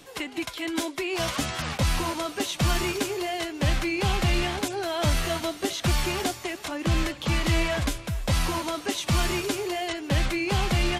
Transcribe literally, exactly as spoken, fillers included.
Te di që më bia kova besh parile me bia veja kava besh këkera te pajru me kjereja kova besh parile me bia veja